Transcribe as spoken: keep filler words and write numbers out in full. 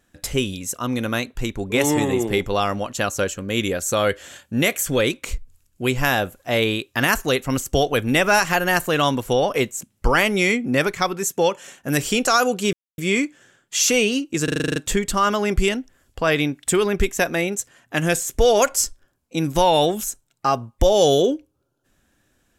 tease. I'm going to make people guess Ooh. who these people are and watch our social media. So next week, we have a an athlete from a sport we've never had an athlete on before. It's brand new, never covered this sport. And the hint I will give you, she is a two-time Olympian, played in two Olympics, that means, and her sport involves a ball